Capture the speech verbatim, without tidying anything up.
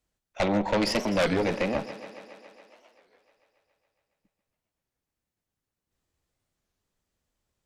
¿Algún hobby secundario que tengas?